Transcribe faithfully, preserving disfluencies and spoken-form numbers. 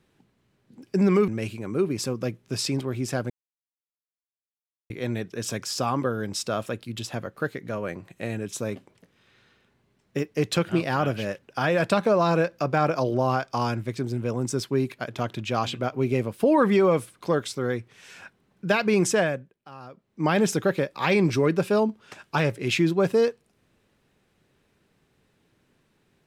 in the movie, making a movie. So like the scenes where he's having, and it, it's like somber and stuff, like you just have a cricket going, and it's like, it, it took me oh, out gosh. of it. I, I talk a lot of, about it a lot on Victims and Villains this week. I talked to Josh about, we gave a full review of Clerks three. That being said, uh, minus the cricket, I enjoyed the film. I have issues with it.